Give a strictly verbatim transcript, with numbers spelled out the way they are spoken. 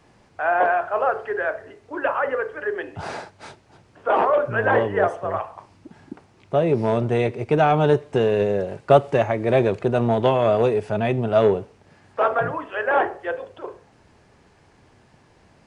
آه خلاص كده كل حاجه بتفر مني، فعاوز علاج ليها بصراحه. طيب ما هو انت هي كده عملت قط يا حاج رجب، كده الموضوع وقف، هنعيد من الاول. طب ملوش علاج يا دكتور؟